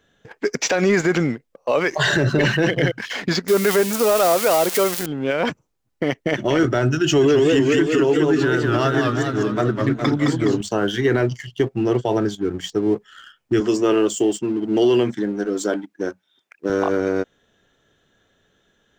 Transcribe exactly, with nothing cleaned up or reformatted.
Titanic'i izledin mi? Abi Yüzüklerin Efendisi var abi, harika bir film ya. Ama bende de çok böyle film kültürü olmadığı için yani nadir izliyorum. Ben de bilim kurgu izliyorum sadece. Genelde Türk yapımları falan izliyorum. İşte bu Yıldızlar Arası olsun, bu Nolan'ın filmleri özellikle. Ee,